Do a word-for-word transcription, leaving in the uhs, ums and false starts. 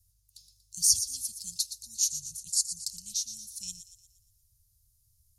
a significant portion of its international fan